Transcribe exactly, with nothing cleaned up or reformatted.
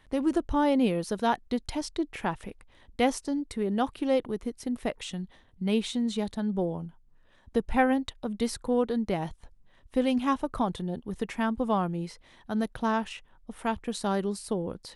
They were the pioneers of that detested traffic, destined to inoculate with its infection nations yet unborn, the parent of discord and death, filling half a continent with the tramp of armies and the clash of fratricidal swords.